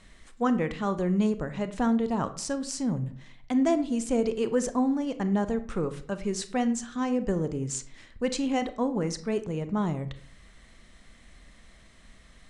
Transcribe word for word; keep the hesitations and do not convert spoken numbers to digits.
wondered how their neighbor had found it out so soon, and then he said it was only another proof of his friend's high abilities, which he had always greatly admired.